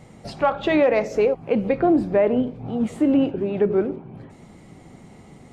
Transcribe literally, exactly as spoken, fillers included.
Structure your essay. It becomes very easily readable.